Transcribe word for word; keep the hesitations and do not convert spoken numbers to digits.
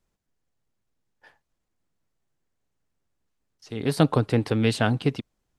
Sì, io sono contento invece anche di